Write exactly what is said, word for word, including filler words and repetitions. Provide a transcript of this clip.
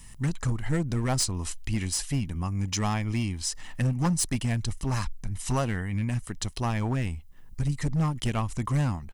Redcoat heard the rustle of Peter's feet among the dry leaves, and at once began to flap and flutter in an effort to fly away, but he could not get off the ground.